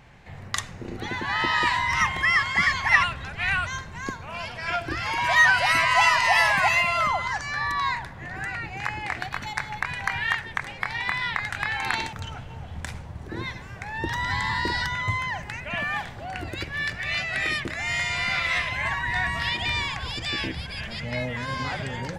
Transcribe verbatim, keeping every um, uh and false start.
Eat it!